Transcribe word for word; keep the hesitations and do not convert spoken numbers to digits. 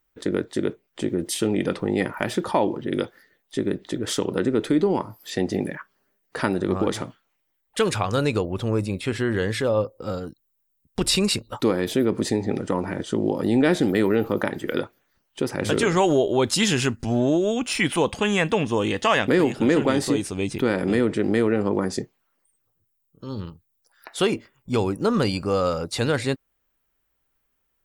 这个这个这个生理的吞咽还是靠我这个这个这个手的这个推动啊先进的呀，看的这个过程。啊、正常的那个无痛胃镜，确实人是要呃不清醒的。对，是一个不清醒的状态，是我应该是没有任何感觉的。这才是，就是说我我即使是不去做吞咽动作，也照样可以没有没有关系做一次胃镜，对，没有这没有任何关系。嗯，所以有那么一个前段时间